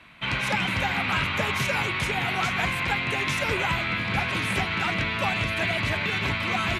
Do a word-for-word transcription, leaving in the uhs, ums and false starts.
Expected to run, and we sent those bodies to their communal grave.